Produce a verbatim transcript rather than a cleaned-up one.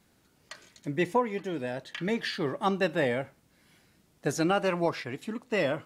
And before you do that, make sure under there there's another washer. If you look there,